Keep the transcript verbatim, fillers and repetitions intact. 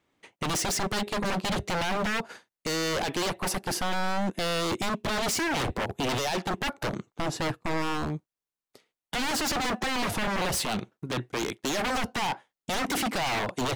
Es decir, siempre hay que como que ir estimando eh, aquellas cosas que son eh, imprevisibles po, y de alto impacto. Entonces, como... todo eso se plantea en la formulación del proyecto. Ya cuando está identificado y ya